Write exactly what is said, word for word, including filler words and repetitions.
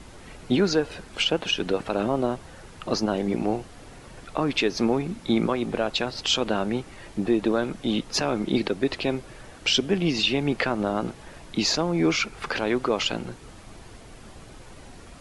Józef, wszedłszy do Faraona, oznajmił mu: ojciec mój i moi bracia z trzodami, bydłem i całym ich dobytkiem przybyli z ziemi Kanaan i są już w kraju Goszen.